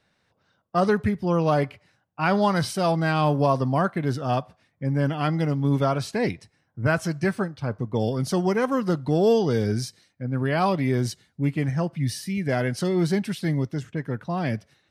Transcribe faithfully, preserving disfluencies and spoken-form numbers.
Other people are like, I want to sell now while the market is up, and then I'm going to move out of state. That's a different type of goal. And so whatever the goal is, and the reality is, we can help you see that. And so it was interesting with this particular client.